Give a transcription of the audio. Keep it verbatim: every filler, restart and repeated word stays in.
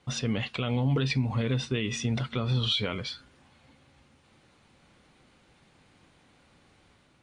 Se mezclan hombres y mujeres de distintas clases sociales.